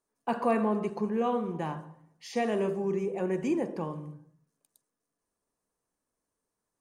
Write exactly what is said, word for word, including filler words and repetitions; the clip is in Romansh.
E co ei mondi cun l'onda, sch'ella lavuri aunc adina ton?